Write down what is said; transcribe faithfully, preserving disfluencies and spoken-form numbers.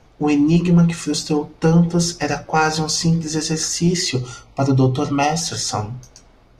O enigma que frustrou tantos era quase um simples exercício para o doutor Masterson.